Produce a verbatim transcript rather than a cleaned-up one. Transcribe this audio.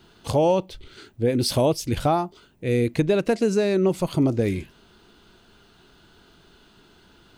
נוסחאות, ונוסחאות, סליחה, כדי לתת לזה נופח מדעי.